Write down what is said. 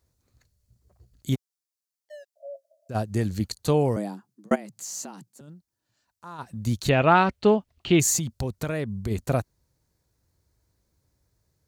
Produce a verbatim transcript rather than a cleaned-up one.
del Victoria Brett Sutton ha dichiarato che si potrebbe trattare